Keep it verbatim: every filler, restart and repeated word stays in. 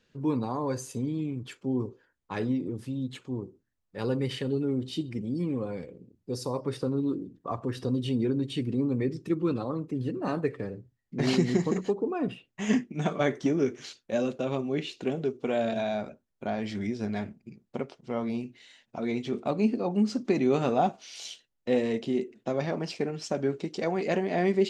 tribunal, assim, tipo, aí eu vi, tipo, ela mexendo no tigrinho, é, o pessoal apostando, no- apostando dinheiro no tigrinho no meio do tribunal, eu não entendi nada, cara. Me, me conta um pouco mais. Não, aquilo ela tava mostrando pra, pra juíza, né? Pra, pra alguém, alguém, de, alguém, algum superior lá, é, que tava realmente querendo saber o que que é uma, era, é uma